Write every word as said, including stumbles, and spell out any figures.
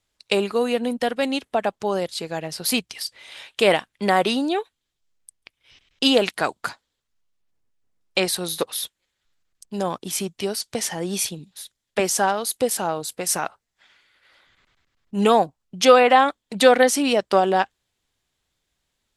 el gobierno intervenir para poder llegar a esos sitios, que era Nariño y el Cauca, esos dos. No, y sitios pesadísimos, pesados, pesados, pesados. No, yo era, yo recibía toda la,